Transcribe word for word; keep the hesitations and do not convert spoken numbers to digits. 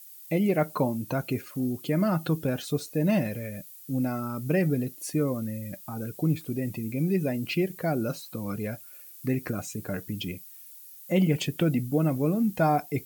Egli racconta che fu chiamato per sostenere una breve lezione ad alcuni studenti di game design circa la storia del Classic R P G. Egli accettò di buona volontà e